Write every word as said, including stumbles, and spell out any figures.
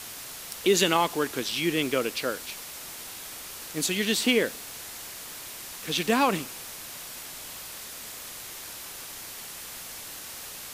isn't awkward because you didn't go to church. And so you're just here because you're doubting.